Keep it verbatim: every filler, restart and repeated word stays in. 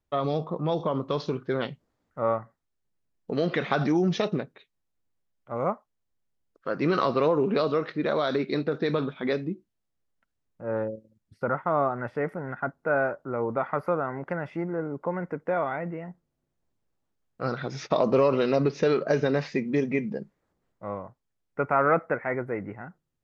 موقع موقع من التواصل الاجتماعي، اه. وممكن حد يقوم شتمك. اه. فدي من اضراره، وليه اضرار كتير قوي عليك. انت بتقبل بالحاجات دي؟ آه، بصراحة انا شايف ان حتى لو ده حصل انا ممكن اشيل الكومنت بتاعه عادي يعني. انا حاسسها اضرار، لانها بتسبب اذى نفسي كبير جدا. اه. تتعرضت لحاجة زي دي ها؟